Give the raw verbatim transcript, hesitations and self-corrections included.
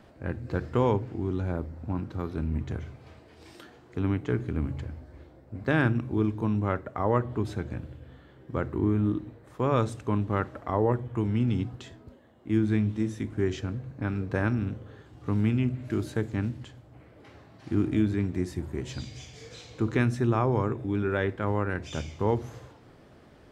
At the top we will have one thousand meter, kilometer, kilometer. Then we will convert hour to second, but we will first convert hour to minute using this equation, and then from minute to second using this equation. To cancel hour, we will write hour at the top